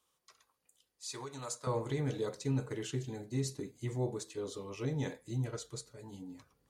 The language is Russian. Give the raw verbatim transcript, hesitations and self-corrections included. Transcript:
Сегодня настало время для активных и решительных действий и в области разоружения и нераспространения.